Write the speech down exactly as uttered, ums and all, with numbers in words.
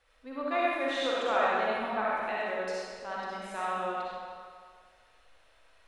We will go for a short drive and then come back for Everett, landing in Sourholt.